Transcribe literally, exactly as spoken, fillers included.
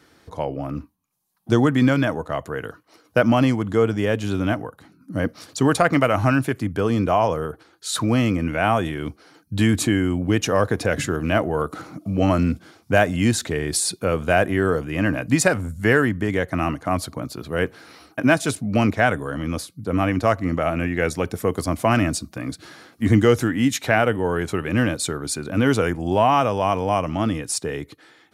call one, there would be no network operator. That money would go to the edges of the network, right? So we're talking about a one hundred fifty billion dollars swing in value due to which architecture of network won that use case of that era of the internet. These have very big economic consequences, right? And that's just one category. I mean, let's, I'm not even talking about, I know you guys like to focus on finance and things. You can go through each category of sort of internet services, and there's a lot, a lot, a lot of money at stake.